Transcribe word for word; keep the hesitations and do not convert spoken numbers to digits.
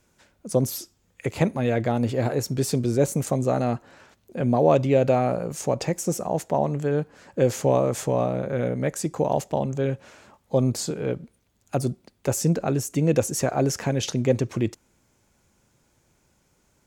Sonst erkennt man ja gar nicht. Er ist ein bisschen besessen von seiner Mauer, die er da vor Texas aufbauen will, äh, vor, vor äh, Mexiko aufbauen will. Und äh, also das sind alles Dinge, das ist ja alles keine stringente Politik.